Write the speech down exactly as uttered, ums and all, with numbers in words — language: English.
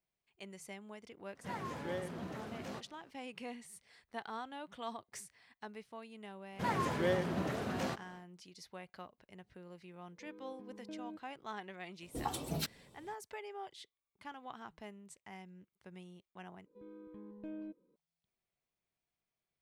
in the same way that it works out on the planet, much like Vegas. There are no clocks, and before you know it, and you just wake up in a pool of your own dribble with a chalk outline around yourself. And that's pretty much kind of what happened um, for me when I went